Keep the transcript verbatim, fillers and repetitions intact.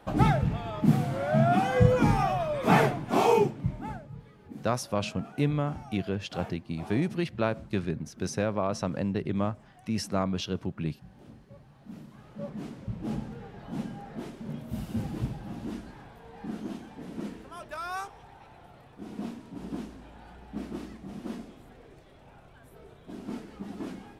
Das war schon immer ihre Strategie. Wer übrig bleibt, gewinnt. Bisher war es am Ende immer die Islamische Republik.